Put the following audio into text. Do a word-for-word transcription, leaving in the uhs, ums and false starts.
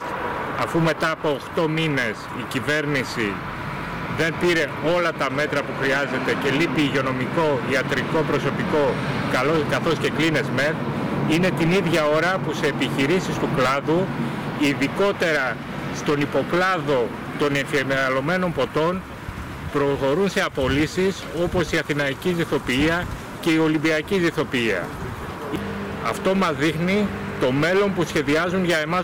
Αφού μετά από οκτώ μήνες η κυβέρνηση δεν πήρε όλα τα μέτρα που χρειάζεται και λείπει υγειονομικό, ιατρικό προσωπικό καθώς και κλίνες ΜΕΘ, είναι την ίδια ώρα που σε επιχειρήσεις του κλάδου, ειδικότερα στον υποκλάδο των εμφιαλωμένων ποτών, προχωρούν σε απολύσεις όπως η Αθηναϊκή Ζυθοποιία και η Ολυμπιακή Ζυθοποιία. Αυτό μας δείχνει το μέλλον που σχεδιάζουν για εμάς